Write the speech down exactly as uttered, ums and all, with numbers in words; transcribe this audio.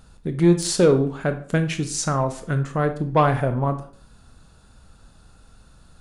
The good soul had ventured south and tried to buy her mother.